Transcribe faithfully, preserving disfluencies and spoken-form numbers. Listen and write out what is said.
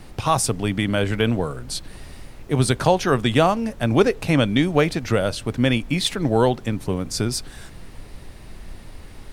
possibly be measured in words. It was a culture of the young, and with it came a new way to dress with many Eastern world influences.